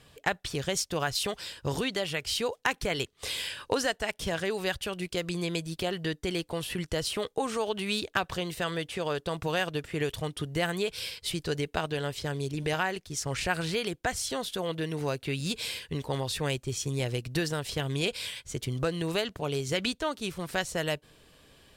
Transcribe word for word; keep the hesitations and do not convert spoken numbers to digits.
Happy Restauration, rue d'Ajaccio à Calais. Aux attaques, réouverture du cabinet médical de téléconsultation aujourd'hui après une fermeture temporaire depuis le trente août dernier. Suite au départ de l'infirmier libéral qui s'en chargeait, les patients seront de nouveau accueillis. Une convention a été signée avec deux infirmiers. C'est une bonne nouvelle pour les habitants qui font face à la